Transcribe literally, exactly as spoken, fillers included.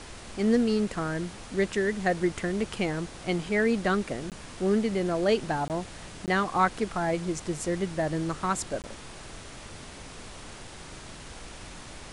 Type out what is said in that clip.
In the meantime, Richard had returned to camp, and Harry Duncan, wounded in a late battle, now occupied his deserted bed in the hospital.